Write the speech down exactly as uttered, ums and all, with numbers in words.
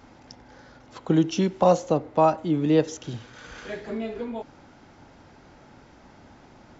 включи паста по ивлевски